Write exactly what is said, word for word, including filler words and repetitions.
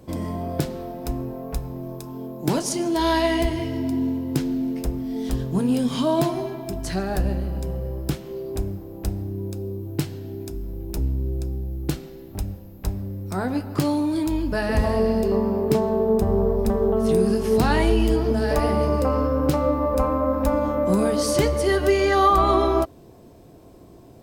What's it like when you hold me tight? Are we going back through the firelight, or is it to be